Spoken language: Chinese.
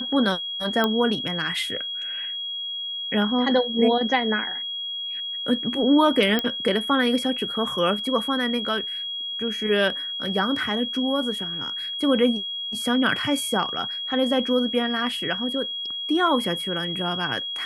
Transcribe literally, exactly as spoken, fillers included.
不能在窝里面拉屎。然后它的窝在哪儿？呃，不，窝给人给他放了一个小纸壳盒，结果放在那个就是呃阳台的桌子上了。结果这小鸟太小了，它就在桌子边拉屎，然后就掉下去了，你知道吧？它